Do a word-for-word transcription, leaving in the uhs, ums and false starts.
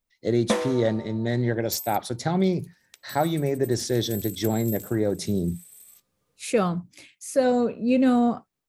at H P, and, and then you're going to stop. So tell me how you made the decision to join the Creo team. Sure. So, you know,